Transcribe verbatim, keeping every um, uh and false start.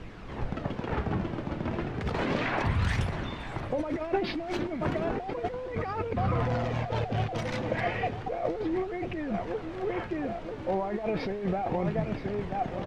Oh my god, I sniped him! I got it! Oh my god, I got it! Oh my god! That was wicked! That was wicked! Oh, I gotta save that one. I gotta save that one.